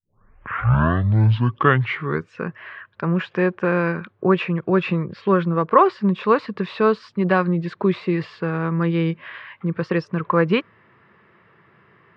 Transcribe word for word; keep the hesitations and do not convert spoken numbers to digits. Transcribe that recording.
Она заканчивается? Потому что это очень-очень сложный вопрос, и началось это все с недавней дискуссии с моей непосредственно руководителем.